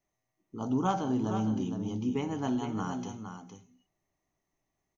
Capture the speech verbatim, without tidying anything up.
La durata della vendemmia dipende dalle annate.